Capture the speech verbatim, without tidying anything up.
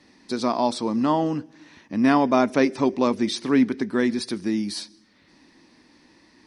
as I also am known. And now abide faith, hope, love, these three, but the greatest of these